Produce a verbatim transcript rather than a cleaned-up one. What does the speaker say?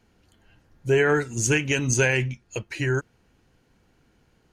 There Zig and Zag appear.